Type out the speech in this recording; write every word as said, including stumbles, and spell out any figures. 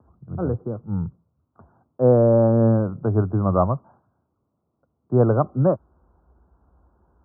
Αλήθεια. Mm. Ε, τα χαιρετίσματά μας. Τι έλεγα, ναι.